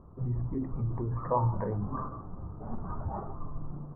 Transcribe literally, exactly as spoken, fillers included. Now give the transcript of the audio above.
It is split into strong drink.